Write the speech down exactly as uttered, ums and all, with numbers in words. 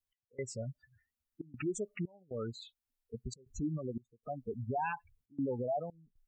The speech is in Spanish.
esa. Incluso Clone Wars Episode dos no le gustó tanto. Ya lograron